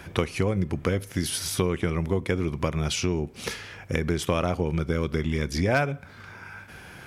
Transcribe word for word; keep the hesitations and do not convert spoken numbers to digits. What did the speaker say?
το χιόνι που πέφτει στο χιονοδρομικό κέντρο του Παρνασσού, στο αράχοβο μετέο τελεία τζι άρ.